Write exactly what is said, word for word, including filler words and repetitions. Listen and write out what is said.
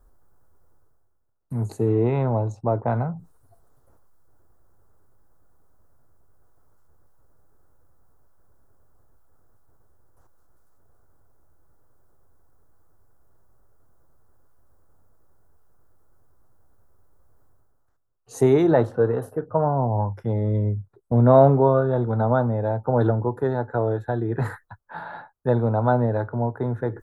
Sí, más bacana. Sí, la historia es que como que un hongo de alguna manera, como el hongo que acabó de salir, de alguna manera como que infectó